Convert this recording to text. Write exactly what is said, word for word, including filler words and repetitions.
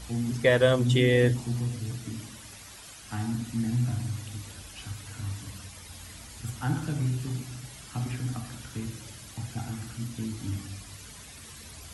Carrom, chess, ein Member-Mitglied geschafft habe. Das andere Veto habe ich schon abgedreht auf der anderen Ebene.